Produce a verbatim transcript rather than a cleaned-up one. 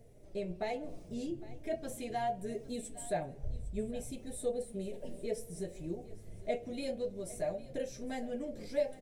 empenho e capacidade de execução. E o município soube assumir esse desafio, acolhendo a doação, transformando-a num projeto